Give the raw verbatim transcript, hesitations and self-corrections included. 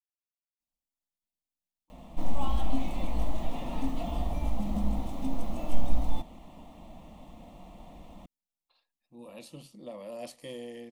Bueno, eso es, la verdad es que